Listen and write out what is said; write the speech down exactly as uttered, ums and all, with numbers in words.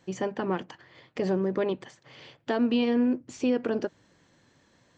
y Santa Marta, que son muy bonitas. También, si de pronto